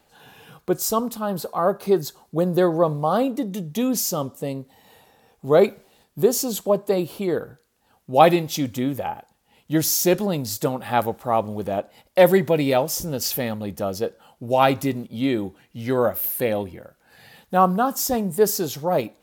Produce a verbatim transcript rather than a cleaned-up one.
But sometimes our kids, when they're reminded to do something, right, this is what they hear. Why didn't you do that? Your siblings don't have a problem with that. Everybody else in this family does it. Why didn't you? You're a failure. Now, I'm not saying this is right.